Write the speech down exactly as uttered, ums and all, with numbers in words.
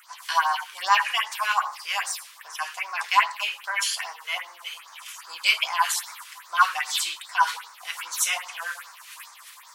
Uh, eleven and twelve, yes, because I think my dad paid first, and then he did ask Mom if she'd come if he sent her